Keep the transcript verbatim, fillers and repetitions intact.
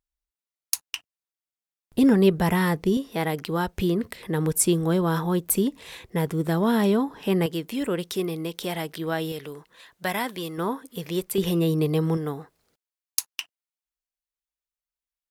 Ĩno nĩ mbarathi ya rangi wa pink na mũting'oe wa white, na thutha wayo hena gĩthiũrũrĩ kĩnene kĩa rangi wa yellow. Mbarathi ĩno ĩthiĩte ihenya inene mũno.